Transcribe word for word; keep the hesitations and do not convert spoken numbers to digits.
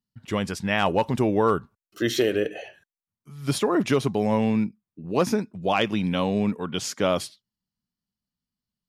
joins us now. Welcome to A Word. Appreciate it. The story of Joseph Boulogne wasn't widely known or discussed